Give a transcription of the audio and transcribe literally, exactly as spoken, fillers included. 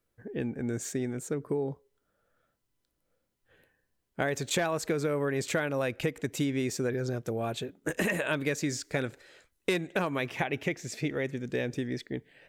in, in this scene. That's so cool. All right, so Chalice goes over and he's trying to like kick the T V so that he doesn't have to watch it. I guess he's kind of in. Oh my God, he kicks his feet right through the damn T V screen.